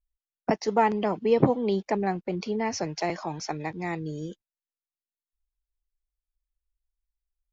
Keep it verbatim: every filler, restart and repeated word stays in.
ปัจจุบันดอกเบี้ยพวกนี้กำลังเป็นที่น่าสนใจของสำนักงานนี้